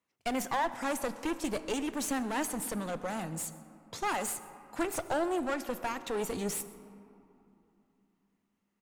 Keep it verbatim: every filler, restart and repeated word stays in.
And is all priced at fifty to eighty percent less than similar brands. Plus, Quince only works with factories that use